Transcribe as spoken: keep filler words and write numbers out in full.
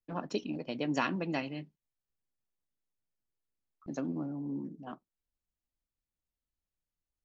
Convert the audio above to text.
Nếu họ thích thì có thể đem dán bánh đầy lên, giống đó.